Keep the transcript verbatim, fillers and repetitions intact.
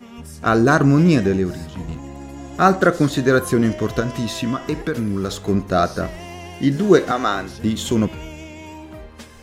all'armonia delle origini. Altra considerazione importantissima e per nulla scontata: i due amanti sono